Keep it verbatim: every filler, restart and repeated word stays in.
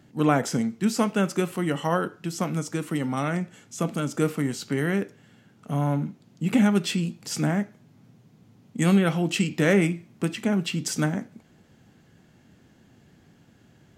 relaxing. Do something that's good for your heart. Do something that's good for your mind. Something that's good for your spirit. Um, you can have a cheat snack. You don't need a whole cheat day, but you can have a cheat snack.